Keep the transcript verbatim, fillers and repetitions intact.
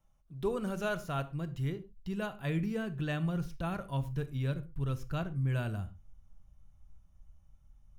दोन हजार सात मध्ये तिला idea glamour star of the year पुरस्कार मिळाला.